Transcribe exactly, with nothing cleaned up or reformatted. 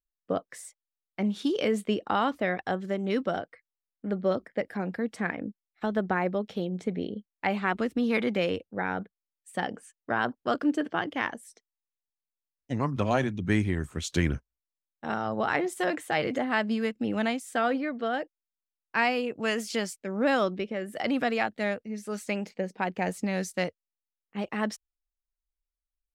books, and he is the author of the new book, The Book That Conquered Time, How the Bible Came to Be. I have with me here today, Rob Suggs. Rob, welcome to the podcast. I'm delighted to be here, Christina. Oh, well, I'm so excited to have you with me. When I saw your book, I was just thrilled because anybody out there who's listening to this podcast knows that I absolutely